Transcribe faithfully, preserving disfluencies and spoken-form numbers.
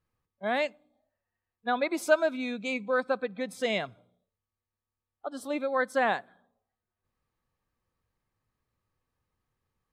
All right? Now, maybe some of you gave birth up at Good Sam. I'll just leave it where it's at.